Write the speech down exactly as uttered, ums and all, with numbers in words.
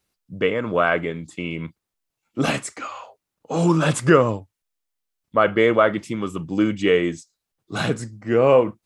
bandwagon team. Let's go. Oh, let's go. My bandwagon team was the Blue Jays. Let's go.